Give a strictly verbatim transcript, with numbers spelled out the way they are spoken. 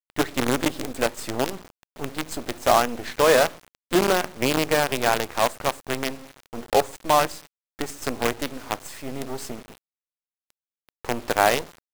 durch die mögliche Inflation und die zu bezahlende Steuer immer weniger reale Kaufkraft bringen und oftmals bis zum heutigen Hartz vier Niveau sinken. Punkt drei.